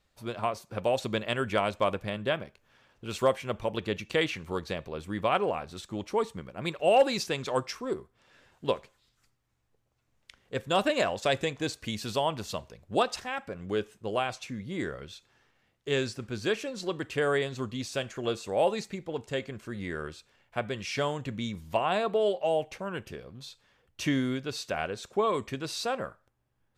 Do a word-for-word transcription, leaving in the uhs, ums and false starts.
have also been energized by the pandemic. The disruption of public education, for example, has revitalized the school choice movement. I mean, all these things are true. Look, if nothing else, I think this piece is onto something. What's happened with the last two years is the positions libertarians or decentralists or all these people have taken for years have been shown to be viable alternatives to the status quo, to the center.